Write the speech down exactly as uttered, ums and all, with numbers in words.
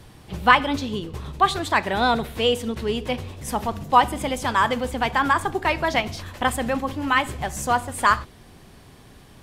Vai Grande Rio. Posta no Instagram, no Face, no Twitter. Sua foto pode ser selecionada e você vai estar na Sapucaí com a gente. Para saber um pouquinho mais, é só acessar